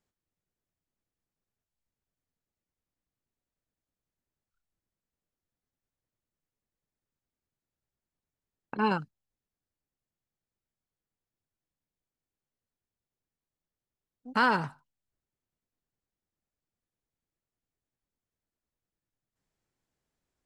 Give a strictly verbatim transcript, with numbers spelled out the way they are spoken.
Ah, ah,